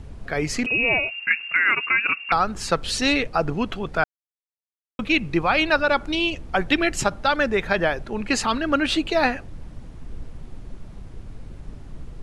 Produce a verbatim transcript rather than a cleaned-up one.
का, इसीलिए सिद्धांत सबसे अद्भुत होता है, क्योंकि डिवाइन अगर अपनी अल्टीमेट सत्ता में देखा जाए तो उनके सामने मनुष्य क्या है?